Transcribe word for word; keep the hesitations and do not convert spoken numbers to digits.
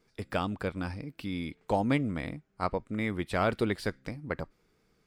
एक काम करना है कि कमेंट में आप अपने विचार तो लिख सकते हैं, बट